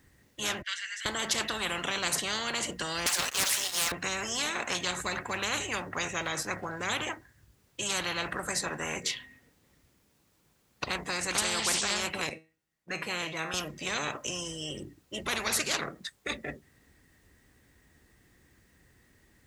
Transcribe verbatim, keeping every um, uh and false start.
Y entonces esa noche tuvieron relaciones y todo eso. Y el siguiente día ella fue al colegio, pues a la secundaria, y él era el profesor de ella. Entonces él se dio cuenta de que, de que ella mintió y, y pero igual siguieron.